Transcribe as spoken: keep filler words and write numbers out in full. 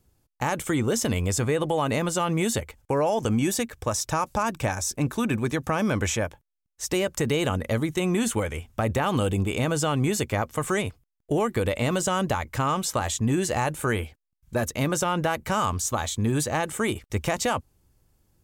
Ad-free listening is available on Amazon Music for all the music plus top podcasts included with your Prime membership. Stay up to date on everything newsworthy by downloading the Amazon Music app for free or go to amazon.com slash news ad free. That's amazon.com slash news ad free to catch up.